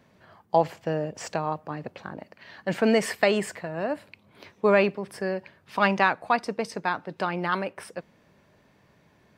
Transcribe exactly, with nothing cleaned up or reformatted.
of the star by the planet. And from this phase curve, we're able to find out quite a bit about the dynamics of